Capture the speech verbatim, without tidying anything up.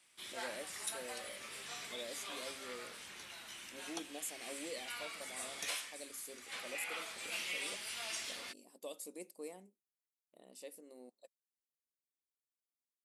ما بقاش ما بقاش ليه اي وجود مثلا او وقع فتره معينه بس حاجه للسيرفر خلاص كده مش هتروح تشيلها يعني هتقعد في بيتكو يعني. يعني شايف انه